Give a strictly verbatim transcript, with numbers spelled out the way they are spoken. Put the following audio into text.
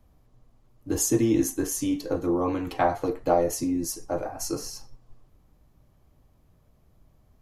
The city is the seat of the Roman Catholic Diocese of Assis.